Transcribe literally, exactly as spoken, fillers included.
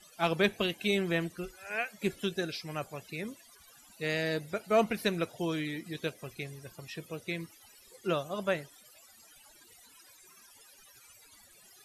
הרבה פרקים והם קיפצו את זה לשמונה פרקים. ביום פלס הם לקחו יותר פרקים, זה חמישים פרקים, לא, ארבעים.